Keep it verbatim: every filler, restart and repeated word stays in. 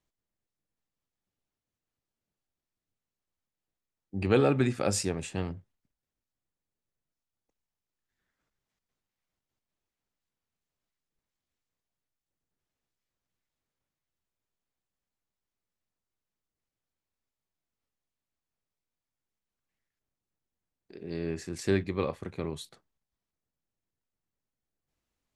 جبال الألب دي في آسيا مش هنا. إيه، سلسلة جبال أفريقيا الوسطى.